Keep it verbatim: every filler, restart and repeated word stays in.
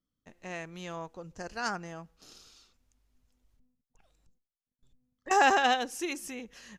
è mio conterraneo. Sì, sì,